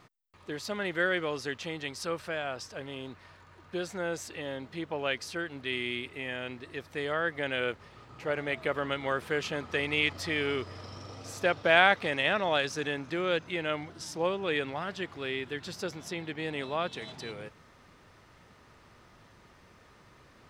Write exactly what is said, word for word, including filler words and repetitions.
there's so many variables, they're changing so fast. I mean, business and people like certainty, and if they are going to try to make government more efficient, they need to step back and analyze it and do it, you know, slowly and logically. There just doesn't seem to be any logic to it.